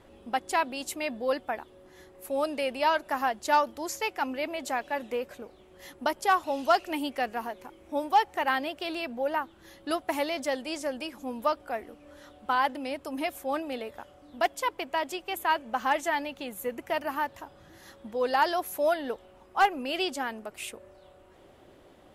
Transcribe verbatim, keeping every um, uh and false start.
बच्चा बीच में बोल पड़ा, फोन दे दिया और कहा जाओ दूसरे कमरे में जाकर देख लो। बच्चा होमवर्क नहीं कर रहा था। होमवर्क कराने के लिए बोला, लो पहले जल्दी जल्दी होमवर्क कर लो, बाद में तुम्हें फोन मिलेगा। बच्चा पिताजी के साथ बाहर जाने की जिद कर रहा था। बोला लो फोन लो और मेरी जान बख्शो।